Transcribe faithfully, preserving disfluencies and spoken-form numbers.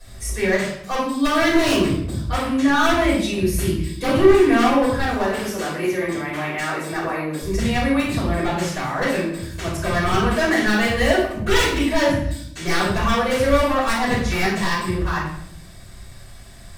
spirit of learning, of knowledge, you see. Don't you know what kind of weather the celebrities are enjoying right now? Isn't that why you listen to me every week, to learn about the stars and what's going on with them and how they live? Good, because now that the holidays are over, I have a jam-packed new pod